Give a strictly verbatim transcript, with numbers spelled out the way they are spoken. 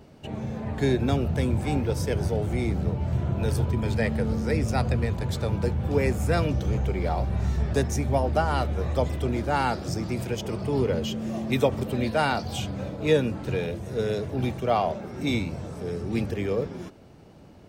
Que não tem vindo a ser resolvido nas últimas décadas é exatamente a questão da coesão territorial, da desigualdade de oportunidades e de infraestruturas e de oportunidades entre uh, o litoral e uh, o interior.